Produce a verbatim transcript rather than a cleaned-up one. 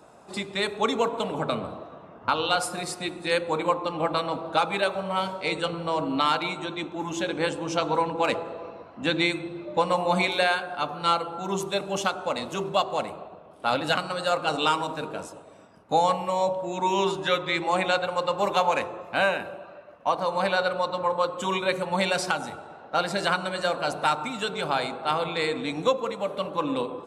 সৃষ্টিতে পরিবর্তন ঘটানো, আল্লাহ সৃষ্টির যে পরিবর্তন ঘটানো কাবিরা গুনাহ। এই জন্য নারী যদি পুরুষের বেশভূষা গ্রহণ করে, যদি কোনো মহিলা আপনার পুরুষদের পোশাক পরে, জুব্বা পরে, তাহলে জাহান্নামে যাওয়ার কাজ, লানতের কাজ। কোন পুরুষ যদি মহিলাদের মতো বোরকা পরে, হ্যাঁ, অথবা মহিলাদের মতো বড় বড় চুল রেখে মহিলা সাজে, তাহলে সে জাহান্নামে যাওয়ার কাজ। তাতেই যদি হয় তাহলে লিঙ্গ পরিবর্তন করলো